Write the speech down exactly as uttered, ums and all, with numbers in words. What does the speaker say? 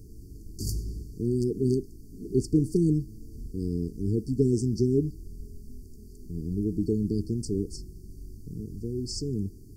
Uh, well, it's been fun. Uh, I hope you guys enjoyed. Uh, and we will be going back into it uh, very soon.